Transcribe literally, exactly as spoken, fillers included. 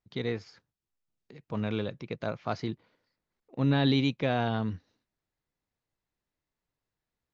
quieres eh, ponerle la etiqueta fácil, una lírica